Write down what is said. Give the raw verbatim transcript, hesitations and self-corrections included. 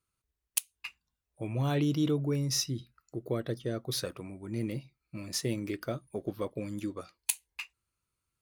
Omwaliiriro gw'ensi gukwata kyakusatu mu bunene mu nsengeka okuva ku njuba.